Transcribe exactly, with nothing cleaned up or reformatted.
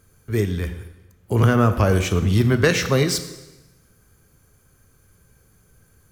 belli. Onu hemen paylaşalım. yirmi beş Mayıs